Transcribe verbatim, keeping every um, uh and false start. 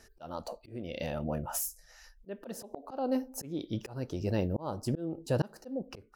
だなというふうに思います。でやっぱりそこからね、次行かなきゃいけないのは、自分じゃなくても結